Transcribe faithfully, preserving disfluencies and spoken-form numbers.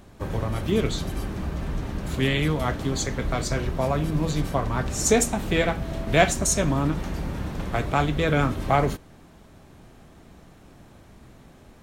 do coronavírus, veio aqui o secretário Sérgio de Paula nos informar que sexta-feira desta semana vai estar liberando para o